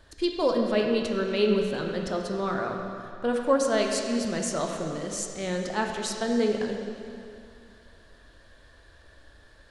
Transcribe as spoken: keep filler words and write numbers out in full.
People invite me to remain with them until tomorrow, but of course I excuse myself from this, and after spending a